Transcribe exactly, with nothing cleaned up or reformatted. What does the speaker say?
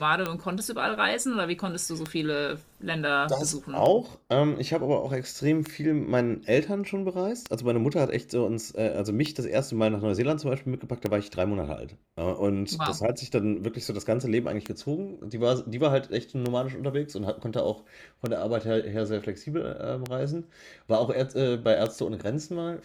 War du und konntest überall reisen oder wie konntest du so viele Länder das besuchen? Auch. Ähm, ich habe aber auch extrem viel mit meinen Eltern schon bereist. Also meine Mutter hat echt so uns, äh, also mich das erste Mal nach Neuseeland zum Beispiel mitgepackt, da war ich drei Monate alt. Äh, und wow. das hat sich dann wirklich so das ganze Leben eigentlich gezogen. Die war, die war halt echt nomadisch unterwegs und hat, konnte auch von der Arbeit her, her sehr flexibel äh, reisen. War auch Ärz- äh, bei Ärzte ohne Grenzen mal